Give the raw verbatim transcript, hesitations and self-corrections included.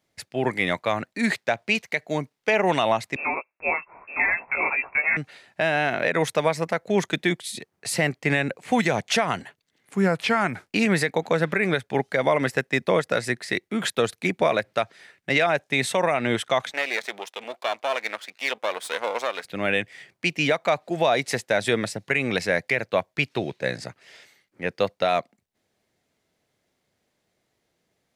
purkin, joka on yhtä pitkä kuin perunalasti edustava sata kuusikymmentäyksi senttinen Fuja-chan. Fuja-chan. Ihmisen kokoisen Pringles-purkkeja valmistettiin toistaiseksi yksitoista kipaletta. Ne jaettiin Soranews kaksikymmentäneljä-sivuston mukaan palkinnoksi kilpailussa, johon osallistuneiden piti jakaa kuvaa itsestään syömässä Pringlesia ja kertoa pituutensa. Ja tota...